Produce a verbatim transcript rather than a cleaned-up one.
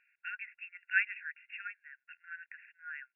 Augustine invited her to join them, but Monica smiled.